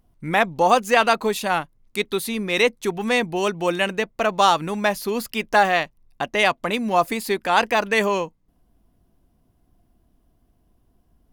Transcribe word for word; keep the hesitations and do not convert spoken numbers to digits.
ਮੈਂ ਬਹੁਤ ਜ਼ਿਆਦਾ ਖੁਸ਼ ਹਾਂ ਕਿ ਤੁਸੀਂ ਮੇਰੇ ਚੁਭਵੇਂ ਬੋਲ ਬੋਲਣ ਦੇ ਪ੍ਰਭਾਵ ਨੂੰ ਮਹਿਸੂਸ ਕੀਤਾ ਹੈ ਅਤੇ ਆਪਣੀ ਮੁਆਫ਼ੀ ਸਵੀਕਾਰ ਕਰਦੇ ਹੋ।